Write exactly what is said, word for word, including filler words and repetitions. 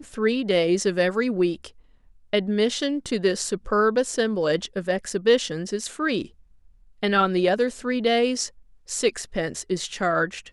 three days of every week. Admission to this superb assemblage of exhibitions is free, and on the other three days, sixpence is charged.